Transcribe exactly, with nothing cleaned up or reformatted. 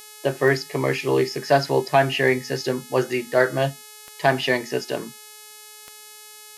The first commercially successful time-sharing system was the Dartmouth time-sharing system.